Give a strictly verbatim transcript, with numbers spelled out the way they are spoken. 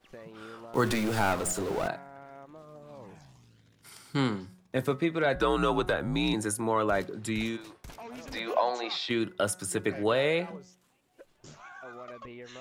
Or do you have a silhouette? Hmm. And for people that don't know what that means, it's more like, do you do you only shoot a specific way?